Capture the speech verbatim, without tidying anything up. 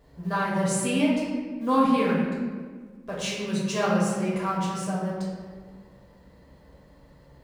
neither see it nor hear it, but she was jealously conscious of it.